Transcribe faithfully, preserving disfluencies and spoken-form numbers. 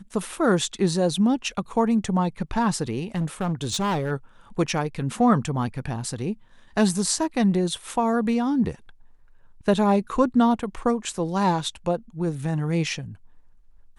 The first is as much according to my capacity and from desire, which I conform to my capacity, as the second is far beyond it, that I could not approach the last but with veneration.